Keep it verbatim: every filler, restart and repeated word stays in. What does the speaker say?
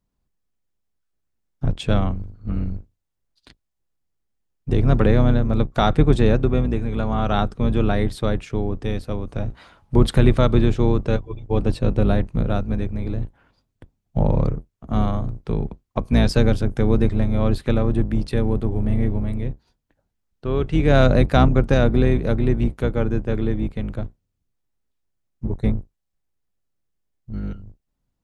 अच्छा। हम्म। देखना पड़ेगा। मैंने मतलब काफ़ी कुछ है यार दुबई में देखने के लिए। वहाँ रात को में जो लाइट्स वाइट शो होते हैं सब होता है। बुर्ज खलीफा पे जो शो होता है वो भी बहुत अच्छा होता है लाइट में रात में देखने के लिए। और हाँ तो अपने ऐसा कर सकते हैं वो देख लेंगे, और इसके अलावा जो बीच है वो तो घूमेंगे ही घूमेंगे। तो ठीक है, एक काम करते हैं, अगले अगले वीक का कर देते हैं, अगले वीकेंड का बुकिंग। हम्म।